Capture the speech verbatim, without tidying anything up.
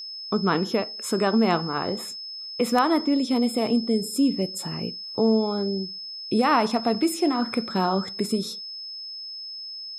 und manche sogar mehrmals. Es war natürlich eine sehr intensive Zeit und ja, ich habe ein bisschen auch gebraucht, bis ich